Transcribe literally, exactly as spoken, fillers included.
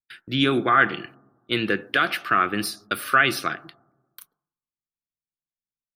Leeuwarden, in the Dutch province of Friesland.